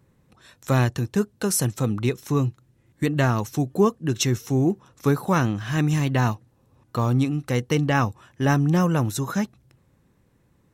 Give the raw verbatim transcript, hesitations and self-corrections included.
và thưởng thức các sản phẩm địa phương. Huyện đảo Phú Quốc được trời phú với khoảng hai mươi hai đảo. Có những cái tên đảo làm nao lòng du khách.